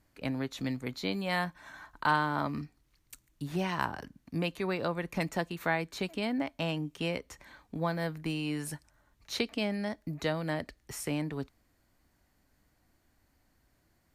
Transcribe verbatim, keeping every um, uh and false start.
in Richmond, Virginia. Um, yeah, make your way over to Kentucky Fried Chicken and get one of these chicken donut sandwiches.